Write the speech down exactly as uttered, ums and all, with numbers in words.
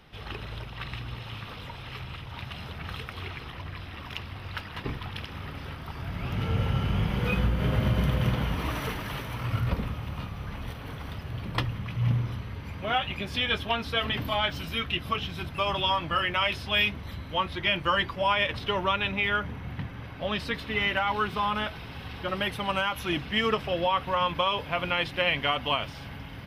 Well, you can see this one seventy-five Suzuki pushes its boat along very nicely. Once again, very quiet. It's still running here. Only sixty-eight hours on it. It's going to make someone an absolutely beautiful walk-around boat. Have a nice day and God bless.